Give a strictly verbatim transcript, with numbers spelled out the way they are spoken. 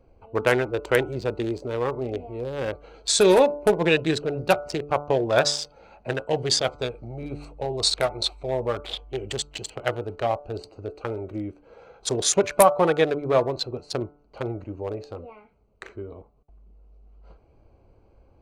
We're down at the twenties of days now, aren't we? Yeah. So what we're going to do is going to duct tape up all this, and obviously have to move all the skirtings forward, you know, just, just whatever the gap is to the tongue and groove. So we'll switch back on again a wee while once I've got some tongue and groove on, eh, Sam? Yeah. Cool.